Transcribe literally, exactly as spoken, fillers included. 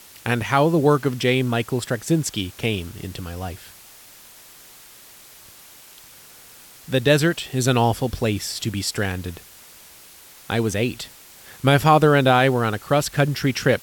and how the work of J. Michael Straczynski came into my life. The desert is an awful place to be stranded. I was eight. My father and I were on a cross-country trip